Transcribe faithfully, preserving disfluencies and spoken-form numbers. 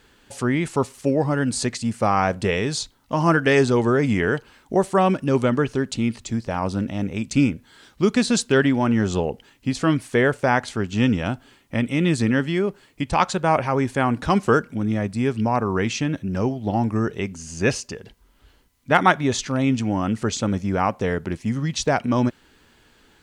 free for four hundred sixty-five days, one hundred days over a year, or from November thirteenth, two thousand eighteen. Lucas is thirty-one years old. He's from Fairfax, Virginia, and in his interview, he talks about how he found comfort when the idea of moderation no longer existed. That might be a strange one for some of you out there, but if you reach that moment,